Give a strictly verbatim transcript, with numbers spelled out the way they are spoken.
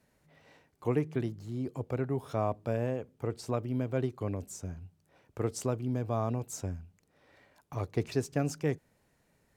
Kolik lidí opravdu chápe, proč slavíme Velikonoce, proč slavíme Vánoce. A ke křesťanské